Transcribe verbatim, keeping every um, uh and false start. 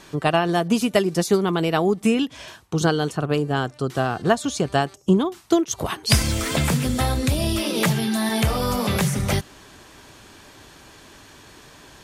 encara la digitalització d'una manera útil, posant-la al servei de tota la societat i no d'uns quants.